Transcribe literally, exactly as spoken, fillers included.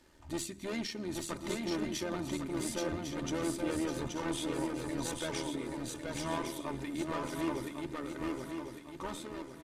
The situation is particularly challenging in certain majority areas of Kosovo, and especially north of the Ibar River.